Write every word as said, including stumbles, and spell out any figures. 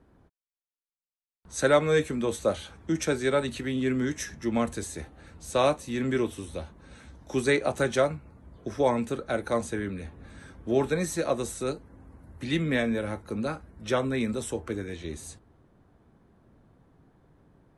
Selamünaleyküm dostlar. üç Haziran iki bin yirmi üç Cumartesi saat yirmi bir otuzda Kuzey Atacan, Ufuk Hunter, Erkan Sevimli. Vordanisi Adası bilinmeyenleri hakkında canlı yayında sohbet edeceğiz.